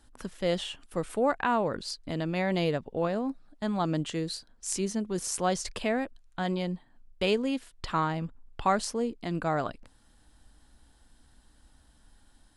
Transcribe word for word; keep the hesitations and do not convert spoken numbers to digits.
the fish for four hours in a marinade of oil and lemon juice, seasoned with sliced carrot, onion, bay leaf, thyme, parsley, and garlic.